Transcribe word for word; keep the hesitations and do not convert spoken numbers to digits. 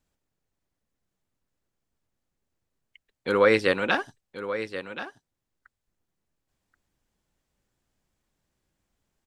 ¿Uruguay es llanura? ¿Uruguay es llanura?